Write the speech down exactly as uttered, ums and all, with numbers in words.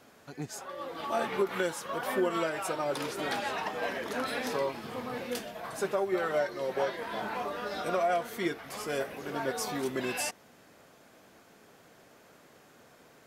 Agnes. My goodness, with phone lights and all these things. So, I set away right now, but you know, I have faith to say within the next few minutes.